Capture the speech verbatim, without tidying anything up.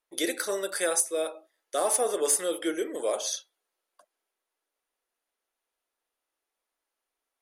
geri kalanına kıyasla daha fazla basın özgürlüğü mü var?